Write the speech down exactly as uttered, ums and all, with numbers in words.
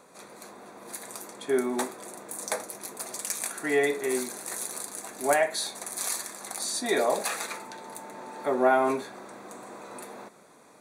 to create a wax seal around